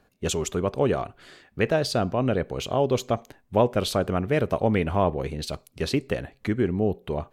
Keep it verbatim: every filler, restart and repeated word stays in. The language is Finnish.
ja suistuivat ojaan. Vetäessään Banneria pois autosta, Walter sai tämän verta omiin haavoihinsa, ja siten kyvyn muuttua